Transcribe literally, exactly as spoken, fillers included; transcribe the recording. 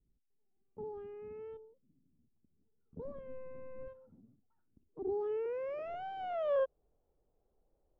Rian, Rian,